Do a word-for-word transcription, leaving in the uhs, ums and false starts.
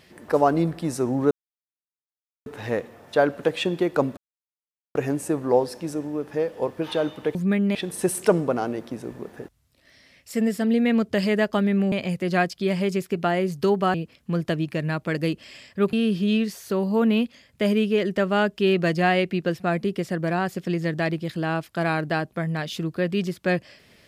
कवानीन की ज़रूरत है, चाइल्ड प्रोटेक्शन के कम्प्रहेंसिव लॉज की ज़रूरत है और फिर चाइल्ड प्रोटेक्शन सिस्टम बनाने की ज़रूरत है। सिंध असम्बली में मुत्तहिदा कौमी ने एहतजाज किया है जिसके बायस दो बार मुलतवी करना पड़ गई। रुकनी हीर सोहो ने तहरीक इल्तवा के बजाय पीपल्स पार्टी के सरबराह आसिफ अली जरदारी के खिलाफ करारदाद पढ़ना शुरू कर दी, जिस पर